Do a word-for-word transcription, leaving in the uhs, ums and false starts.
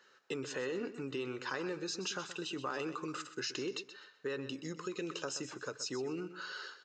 In Fällen, in denen keine wissenschaftliche Übereinkunft besteht, werden die übrigen Klassifikationen